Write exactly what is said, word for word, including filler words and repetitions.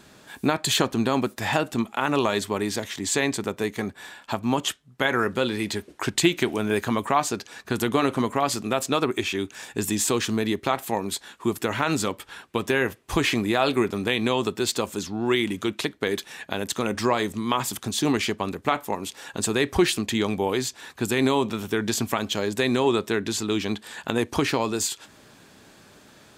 not to shut them down, but to help them analyse what he's actually saying so that they can have much better ability to critique it when they come across it, because they're going to come across it. And that's another issue, is these social media platforms who have their hands up, but they're pushing the algorithm. They know that this stuff is really good clickbait and it's going to drive massive consumership on their platforms. And so they push them to young boys because they know that they're disenfranchised, they know that they're disillusioned, and they push all this